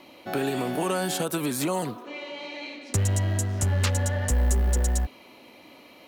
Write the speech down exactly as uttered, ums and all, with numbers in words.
Billy, mein Bruder, ich hatte Vision.